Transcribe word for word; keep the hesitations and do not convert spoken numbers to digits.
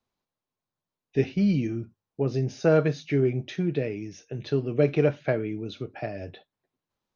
The "Hiyu" was in service during two days until the regular ferry was repaired.